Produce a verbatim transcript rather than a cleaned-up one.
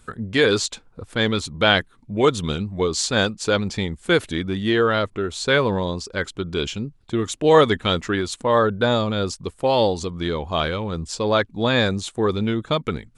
Gist, a famous backwoodsman, was sent seventeen fifty, the year after Céloron's expedition, to explore the country as far down as the falls of the Ohio and select lands for the new company.